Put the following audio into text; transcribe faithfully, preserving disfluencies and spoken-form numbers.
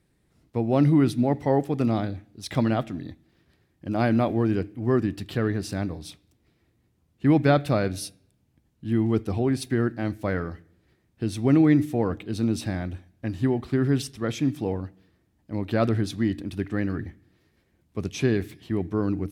But one who is more powerful than I is coming after me, and I am not worthy to, worthy to carry his sandals. He will baptize you with the Holy Spirit and fire. His winnowing fork is in his hand, and he will clear his threshing floor and will gather his wheat into the granary, but the chaff he will burn with